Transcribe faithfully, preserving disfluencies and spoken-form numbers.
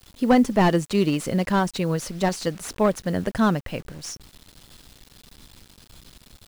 He went about his duties in a costume which suggested the sportsman of the comic papers.